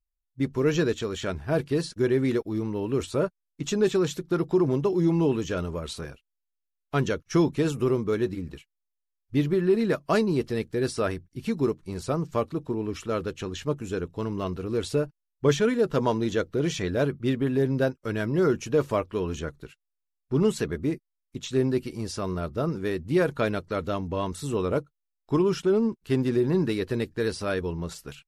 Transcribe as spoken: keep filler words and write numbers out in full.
Bir projede çalışan herkes göreviyle uyumlu olursa, içinde çalıştıkları kurumun da uyumlu olacağını varsayar. Ancak çoğu kez durum böyle değildir. Birbirleriyle aynı yeteneklere sahip iki grup insan farklı kuruluşlarda çalışmak üzere konumlandırılırsa, başarıyla tamamlayacakları şeyler birbirlerinden önemli ölçüde farklı olacaktır. Bunun sebebi, içlerindeki insanlardan ve diğer kaynaklardan bağımsız olarak, kuruluşların kendilerinin de yeteneklere sahip olmasıdır.